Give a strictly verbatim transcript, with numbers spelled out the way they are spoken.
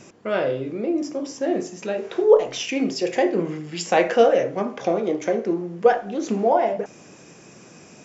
right, it makes no sense. It's like two extremes. You're trying to recycle at one point and trying to what use more at